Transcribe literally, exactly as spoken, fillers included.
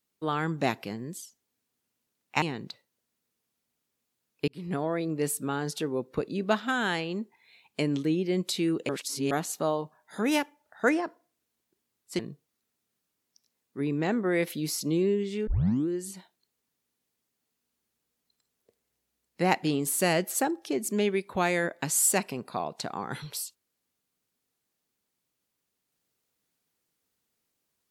alarm beckons, and ignoring this monster will put you behind and lead into a stressful, hurry up, hurry up. Remember, if you snooze, you lose. That being said, some kids may require a second call to arms.